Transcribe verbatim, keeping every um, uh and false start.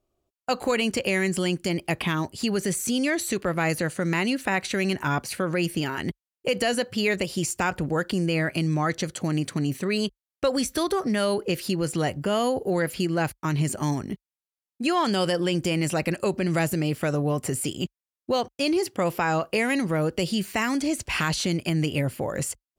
According to Aaron's LinkedIn account, he was a senior supervisor for manufacturing and ops for Raytheon. It does appear that he stopped working there in March of twenty twenty-three, but we still don't know if he was let go or if he left on his own. You all know that LinkedIn is like an open resume for the world to see. Well, in his profile, Aaron wrote that he found his passion in the Air Force.